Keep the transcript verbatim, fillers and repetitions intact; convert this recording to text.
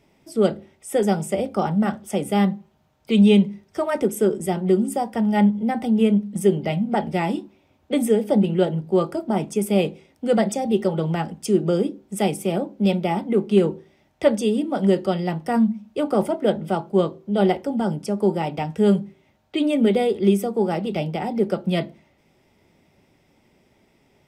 ruột, sợ rằng sẽ có án mạng xảy ra. Tuy nhiên, không ai thực sự dám đứng ra can ngăn nam thanh niên dừng đánh bạn gái. Bên dưới phần bình luận của các bài chia sẻ, người bạn trai bị cộng đồng mạng chửi bới, giải xéo, ném đá đủ kiểu. Thậm chí mọi người còn làm căng, yêu cầu pháp luật vào cuộc đòi lại công bằng cho cô gái đáng thương. Tuy nhiên mới đây, lý do cô gái bị đánh đã được cập nhật.